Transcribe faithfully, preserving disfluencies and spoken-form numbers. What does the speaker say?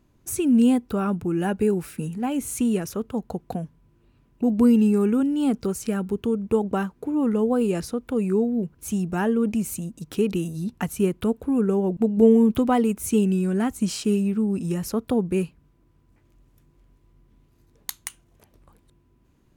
sì ní ẹ̀tọ́ ààbò lábẹ́ òfin láìsí ìyàsọ́tọ̀ kankan. Gbogbo ènìyàn ló ní ẹ̀tọ́ sí ààbò tó dọ́gba kúrò lọ́wọ́ ìyàsọ́tọ̀ yòówù tí ìbá lòdì sí ìkéde yìí àti ẹ̀tọ́ kúrò lọ́wọ́ gbogbo ohun tó bá lè ti ènìyàn láti ṣe irú ìyàsọ́tọ̀ bẹ́ẹ̀.